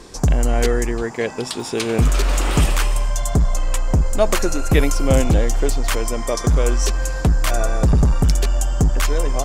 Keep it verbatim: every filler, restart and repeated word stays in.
and I already regret this decision. Not because it's getting Simone a Christmas present, but because uh, it's really hot.